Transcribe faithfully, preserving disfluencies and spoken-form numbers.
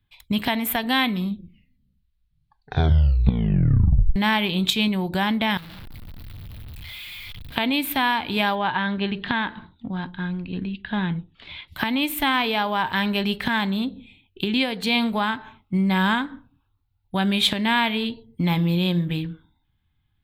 Ni kanisa gani nari nchini Uganda? Kanisa ya Waanglikani Waanglikani. Kanisa ya Waanglikani iliyojengwa na wamishonari na Mirembe.